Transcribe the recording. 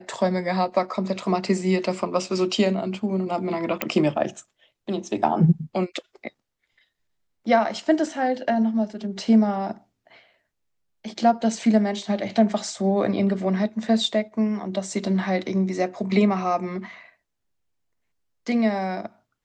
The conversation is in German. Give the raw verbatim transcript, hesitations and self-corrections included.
Träume gehabt, war komplett traumatisiert davon, was wir so Tieren antun und habe mir dann gedacht, okay, mir reicht's. Ich bin jetzt vegan. Und ja, ich finde es halt äh, nochmal zu dem Thema, ich glaube, dass viele Menschen halt echt einfach so in ihren Gewohnheiten feststecken und dass sie dann halt irgendwie sehr Probleme haben, Dinge